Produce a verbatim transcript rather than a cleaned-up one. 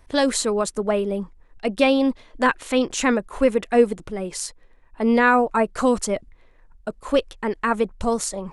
Closer was the wailing. Again, that faint tremor quivered over the place, and now I caught it, a quick and avid pulsing.